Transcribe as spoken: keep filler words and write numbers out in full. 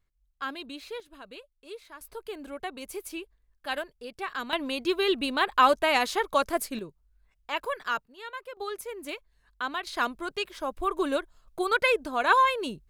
আমি বিশেষভাবে এই স্বাস্থ্যকেন্দ্রটা বেছেছি কারণ এটা আমার মেডিওয়েল বীমার আওতায় আসার কথা ছিল। এখন আপনি আমাকে বলছেন যে আমার সাম্প্রতিক সফরগুলোর কোনোটাই ধরা হয়নি?